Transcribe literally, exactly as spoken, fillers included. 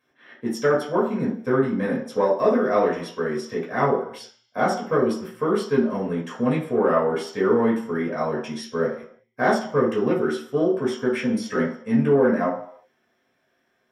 It starts working in thirty minutes, while other allergy sprays take hours. Astepro is the first and only twenty-four hour steroid-free allergy spray. Astepro delivers full prescription strength indoor and outdoor